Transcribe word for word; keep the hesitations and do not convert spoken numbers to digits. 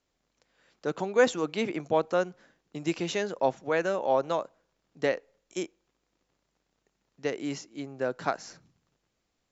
The Congress will give important indications of whether or not that it that is in the cards